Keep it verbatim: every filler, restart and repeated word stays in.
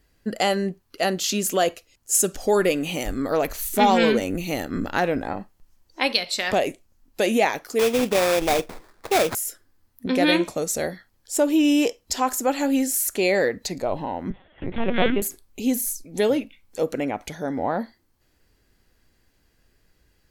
and and she's like supporting him or like following mm-hmm. him. I don't know. I getcha. But but yeah, clearly they're like close, mm-hmm. getting closer. So he talks about how he's scared to go home. And kind of like he's, he's really opening up to her more.